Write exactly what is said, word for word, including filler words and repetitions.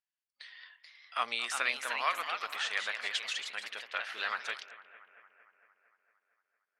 Ami, Ami szerintem a hallgatókat is érdekel, és most itt megütötte a fülemet, hogy